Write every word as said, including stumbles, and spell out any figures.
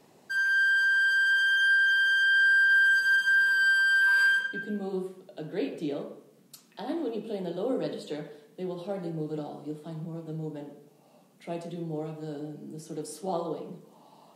You can move a great deal, and when you play in the lower register, they will hardly move at all. You'll find more of the movement. Try to do more of the, the sort of swallowing.